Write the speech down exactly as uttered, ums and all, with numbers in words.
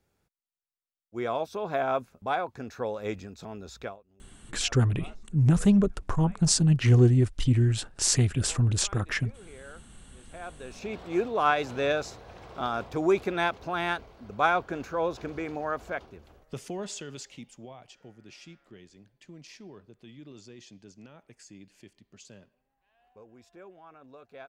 We also have biocontrol agents on the Skelton. Extremity. Nothing but the promptness and agility of Peters saved us from destruction. What we're trying to do here is have the sheep utilize this uh, to weaken that plant. The biocontrols can be more effective. The Forest Service keeps watch over the sheep grazing to ensure that the utilization does not exceed fifty percent. But we still want to look at